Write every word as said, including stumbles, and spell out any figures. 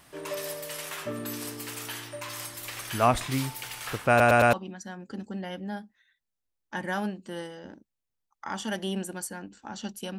lastly the fact مثلا ممكن نكون لعبنا around عشرة جيمز مثلا في عشرة ايام